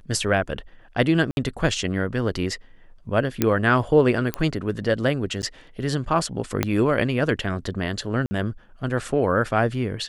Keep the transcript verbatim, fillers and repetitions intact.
Mister Rabbit, I do not mean to question your abilities, but if you are now wholly unacquainted with the dead languages, it is impossible for you or any other talented man to learn them under four or five years.